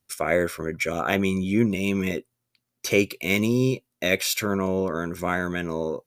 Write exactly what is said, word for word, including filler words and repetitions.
fired from a job. I mean, you name it, take any external or environmental